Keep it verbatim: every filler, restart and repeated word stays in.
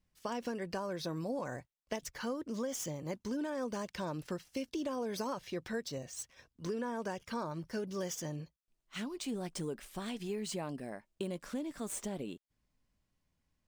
five hundred dollars or more, that's code LISTEN at Blue Nile dot com for fifty dollars off your purchase. Blue Nile dot com, code LISTEN. How would you like to look five years younger? In a clinical study,